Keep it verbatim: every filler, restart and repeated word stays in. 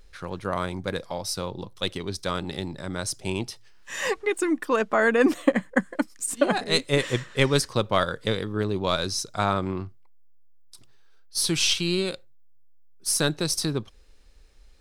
drawing, but it also looked like it was done in M S Paint. Get some clip art in there. I'm sorry. Yeah, it, it, it, it was clip art. It, it really was. Um, so she sent this to the